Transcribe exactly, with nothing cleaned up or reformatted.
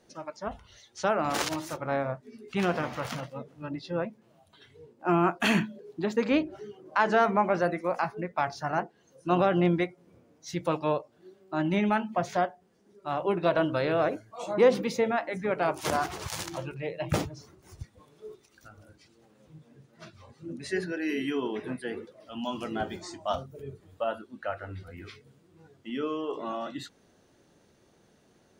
स्वागत छ सर। म तपाईँलाई तीनवटा प्रश्न गर्नेछु है। जस्तै कि आज मगर जातिको आफ्नै पाठशाला मगर निम्बिक सिपलको निर्माण पश्चात उद्घाटन भयो है। यस विषयमा एक दुईवटा कुरा हजुरले राख्नुहोस्। विशेष गरी यो जुन चाहिँ मगर नाविक सिपाल आज उद्घाटन भयो, यो